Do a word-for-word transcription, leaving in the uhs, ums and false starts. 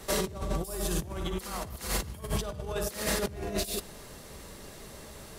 Young boys just run your mouth. Hurt your boys' hands up in this shit.